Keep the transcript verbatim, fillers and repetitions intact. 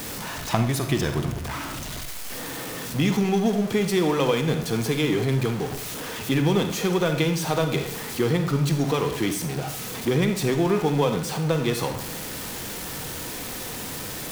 장규석 기자의 보도입니다. 미 국무부 홈페이지에 올라와 있는 전 세계 여행 경보. 일본은 최고 단계인 사 단계 여행 금지 국가로 되어 있습니다. 여행 재고를 권고하는 삼 단계에서